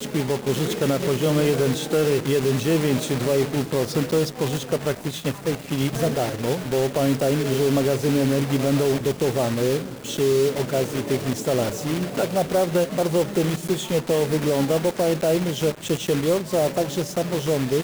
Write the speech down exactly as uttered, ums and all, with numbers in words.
bo pożyczka na poziomie jeden przecinek cztery, jeden przecinek dziewięć czy dwa i pół procent to jest pożyczka praktycznie w tej chwili za darmo, bo pamiętajmy, że magazyny energii będą dotowane przy okazji tych instalacji. Tak naprawdę bardzo optymistycznie to wygląda, bo pamiętajmy, że przedsiębiorca, a także samorządy